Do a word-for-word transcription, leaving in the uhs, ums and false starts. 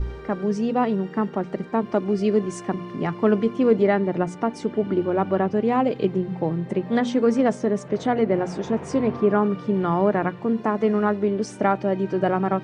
abusiva in un campo altrettanto abusivo di Scampia, con l'obiettivo di renderla spazio pubblico laboratoriale e di incontri. Nasce così la storia speciale dell'associazione Chi Rom Chi No, ora raccontata in un albo illustrato edito dalla Marotta